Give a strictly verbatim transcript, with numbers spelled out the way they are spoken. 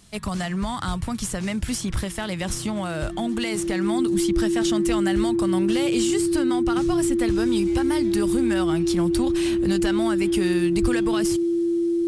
Qu'en allemand, à un point qu'ils savent même plus s'ils préfèrent les versions euh, anglaises qu'allemandes ou s'ils préfèrent chanter en allemand qu'en anglais. Et justement, par rapport à cet album, il y a eu pas mal de rumeurs hein, qui l'entourent, notamment avec euh, des collaborations.